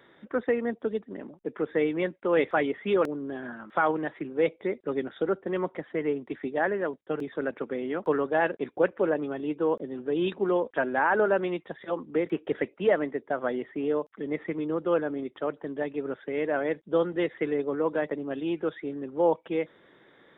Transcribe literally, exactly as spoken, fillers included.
El procedimiento que tenemos. El procedimiento es fallecido una fauna silvestre. Lo que nosotros tenemos que hacer es identificar el autor que hizo el atropello, colocar el cuerpo del animalito en el vehículo, trasladarlo a la administración, ver si es que efectivamente está fallecido. En ese minuto el administrador tendrá que proceder a ver dónde se le coloca este animalito, si en el bosque,